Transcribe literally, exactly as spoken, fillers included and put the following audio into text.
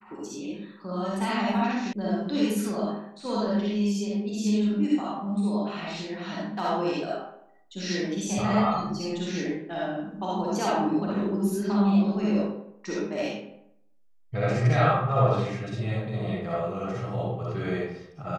普及和灾害发生时的对策做的这一些一些就是预防工作还是很到位的，就是提前大家已经就是呃，包括教育或者物资方面都会有准备。原来是这样，那我其实今天跟你聊了多了之后，我对呃